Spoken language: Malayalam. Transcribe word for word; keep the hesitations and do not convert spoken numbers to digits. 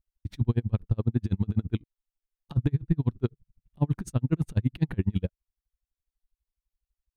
മരിച്ചുപോയ ഭർത്താവിന്റെ ജന്മദിനത്തിൽ അദ്ദേഹത്തെ ഓർത്ത് അവൾക്ക് സങ്കടം സഹിക്കാൻ കഴിഞ്ഞില്ല.